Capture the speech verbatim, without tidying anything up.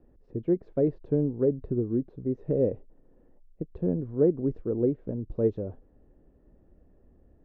Cedric's face turned red to the roots of his hair. It turned red with relief and pleasure.